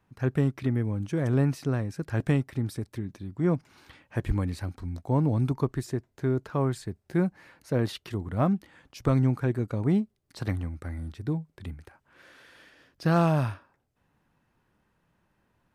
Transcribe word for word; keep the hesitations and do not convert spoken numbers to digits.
달팽이 크림의 원조 엘렌실라에서 달팽이 크림 세트를 드리고요. 해피머니 상품권, 원두커피 세트, 타월 세트, 쌀 십 킬로그램, 주방용 칼과 가위, 차량용 방향지도 드립니다. 자,